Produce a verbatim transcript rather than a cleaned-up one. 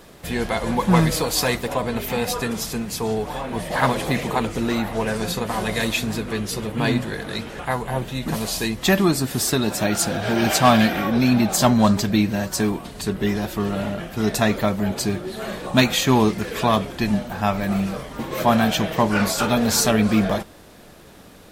view about and where mm. we sort of saved the club in the first instance, or how much people kind of believe whatever sort of allegations have been sort of made, really. How, how do you kind of see? Jed was a facilitator at the time. It needed someone to be there to to be there for uh, for the takeover and to make sure that the club didn't have any financial problems. I don't necessarily mean by